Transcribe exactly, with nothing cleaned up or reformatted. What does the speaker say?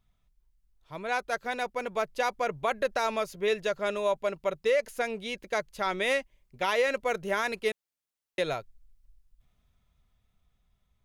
हमरा तखन अपन बच्चा पर बड्ड तामस भेल जखन ओ अपन प्रत्येक सङ्गीत कक्षामे गायन पर ध्यान केन्द्रित कयलक।